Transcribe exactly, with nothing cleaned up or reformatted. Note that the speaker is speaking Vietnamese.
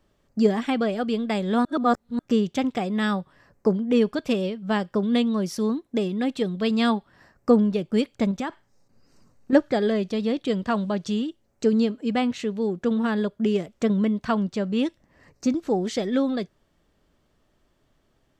Giữa hai bờ eo biển Đài Loan có bất kỳ tranh cãi nào cũng đều có thể và cũng nên ngồi xuống để nói chuyện với nhau, cùng giải quyết tranh chấp. Lúc trả lời cho giới truyền thông báo chí, chủ nhiệm Ủy ban Sự vụ Trung Hoa Lục Địa Trần Minh Thông cho biết, chính phủ sẽ luôn là